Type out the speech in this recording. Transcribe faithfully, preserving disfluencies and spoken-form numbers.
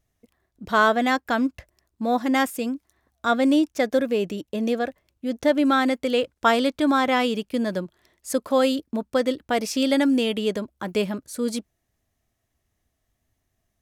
ഭാവന കംഠ്, മോഹന സിംഗ്, അവനി ചതുർവേദി എന്നിവർ യുദ്ധവിമാനത്തിലെ പൈലറ്റുമാരായിരിക്കുന്നതും സുഖോയി മുപ്പതിൽ പരിശീലനം നേടിയതും അദ്ദേഹം സൂചി